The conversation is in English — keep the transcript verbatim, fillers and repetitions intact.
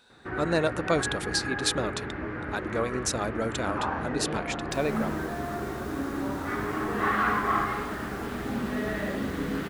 And then at the post office he dismounted, and going inside wrote out and dispatched a telegram.